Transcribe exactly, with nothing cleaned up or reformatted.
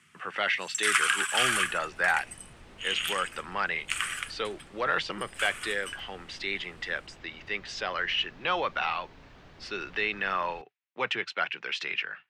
a professional stager who only does that is worth the money. So what are some effective home staging tips that you think sellers should know about so that they know what to expect of their stager?